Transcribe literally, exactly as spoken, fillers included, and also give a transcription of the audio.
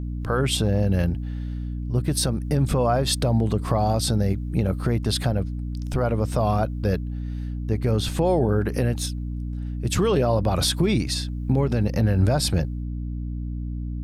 person and look at some info I've stumbled across, and they, you know, create this kind of thread of a thought that that goes forward, and it's it's really all about a squeeze more than an investment.